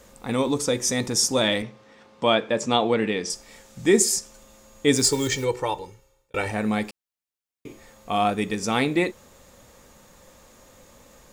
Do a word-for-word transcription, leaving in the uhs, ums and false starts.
I know it looks like Santa's sleigh, but that's not what it is. This is a solution to a problem that I had in my uh, they designed it